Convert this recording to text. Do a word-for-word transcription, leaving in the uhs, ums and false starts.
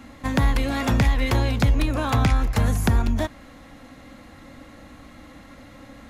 I love you and I love you though you did me wrong, 'cause I'm the